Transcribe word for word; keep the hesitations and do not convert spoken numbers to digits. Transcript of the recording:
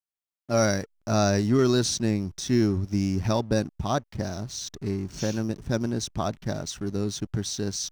All right. Uh, you are listening to the Hellbent Podcast, a femi- feminist podcast for those who persist